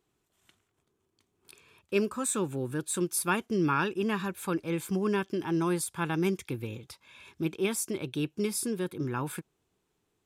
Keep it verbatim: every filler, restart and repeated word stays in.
Im Kosovo wird zum zweiten Mal innerhalb von elf Monaten ein neues Parlament gewählt. Mit ersten Ergebnissen wird im Laufe